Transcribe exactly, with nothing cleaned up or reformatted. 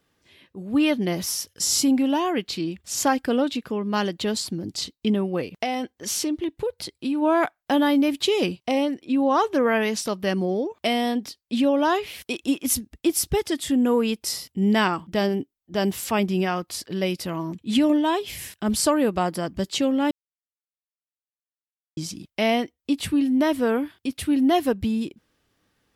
weirdness, singularity, psychological maladjustment in a way. And simply put, you are an I N F J and you are the rarest of them all. And your life, it's it's better to know it now than than finding out later on. Your life, I'm sorry about that, but your life is easy. And it will never, it will never be